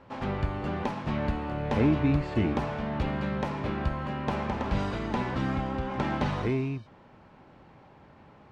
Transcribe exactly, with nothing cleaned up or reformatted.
A B C. A